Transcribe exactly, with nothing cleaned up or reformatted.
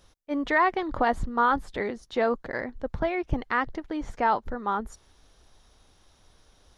In Dragon Quest Monsters Joker, the player can actively scout for monsters.